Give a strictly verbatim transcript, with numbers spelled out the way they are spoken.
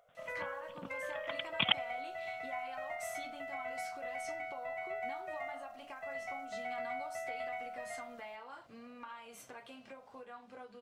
clara quando você aplica na pele e aí ela oxida, então ela escurece um pouco. Não vou mais aplicar com a esponjinha, não gostei da aplicação dela, mas pra quem procura um produto